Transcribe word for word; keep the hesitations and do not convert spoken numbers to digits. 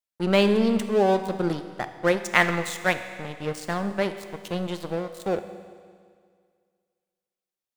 We may lean towards a belief that great animal strength may be a sound base for changes of all sorts.